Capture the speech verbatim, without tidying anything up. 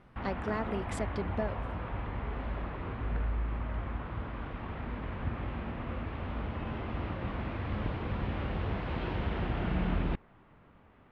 I gladly accepted both.